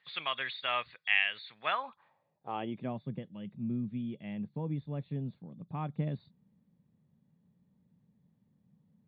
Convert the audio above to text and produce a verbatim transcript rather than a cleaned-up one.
some other stuff as well. Uh, you can also get, like, movie and phobia selections for the podcast.